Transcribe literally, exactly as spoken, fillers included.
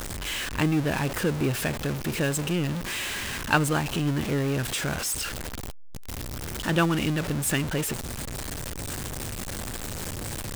I knew that I could be effective because, again, I was lacking in the area of trust. I don't want to end up in the same place